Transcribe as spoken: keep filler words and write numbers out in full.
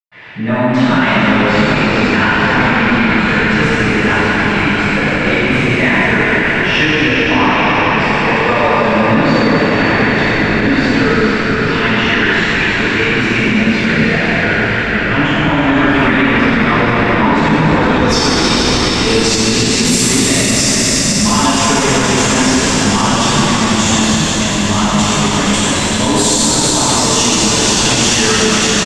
No time was wasted on statistics activities that basic accurate should be applied as well as administrative factors to administer timeshare suites with agency administrative factor. Punch point number three is probably the most important is statistics, monitor expenses, monitor and monitor most of the policies of timeshare